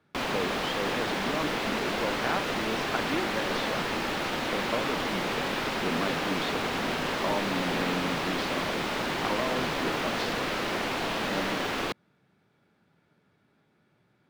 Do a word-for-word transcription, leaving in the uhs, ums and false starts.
So, so as a young people, what happened is I did that stuff for other people that might do something, call me and name and do something. I'll always give myself.